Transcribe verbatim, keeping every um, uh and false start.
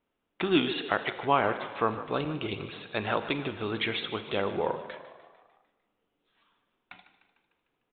Clues are acquired from playing games and helping the villagers with their work.